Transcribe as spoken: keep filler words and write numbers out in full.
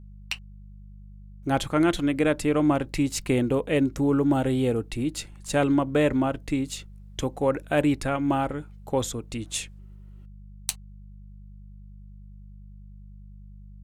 Ng'ato ka ng'ato nigi ratiro mar tich kendo en thuolo mar yiero tich, chal maber mar tich, to kod arita mar koso tich.